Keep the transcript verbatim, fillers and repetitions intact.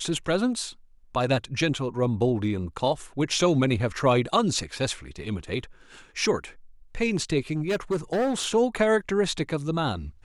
his presence by that gentle Rumboldian cough which so many have tried unsuccessfully to imitate, short, painstaking, yet withal so characteristic of the man.